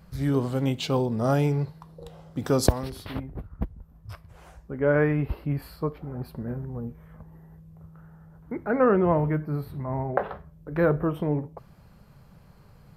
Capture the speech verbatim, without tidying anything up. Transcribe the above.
View of N H L nine, because honestly, the guy, he's such a nice man. Like, I never know I'll get this, you know, I get a personal